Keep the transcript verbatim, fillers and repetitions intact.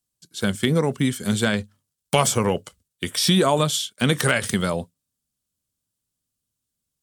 zijn vinger ophief en zei: pas erop, ik zie alles en ik krijg je wel.